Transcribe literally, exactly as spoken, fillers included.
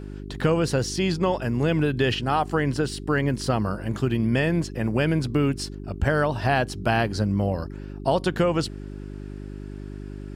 Tecovas has seasonal and limited edition offerings this spring and summer, including men's and women's boots, apparel, hats, bags, and more. All Tecovas